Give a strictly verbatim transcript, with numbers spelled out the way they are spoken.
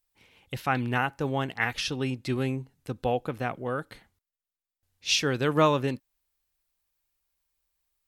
if I'm not the one actually doing the bulk of that work? Sure, they're relevant.